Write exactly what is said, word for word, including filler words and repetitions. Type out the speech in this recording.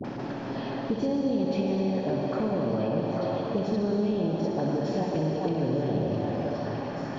Within the interior of Cornwall is the remains of the second inner ring.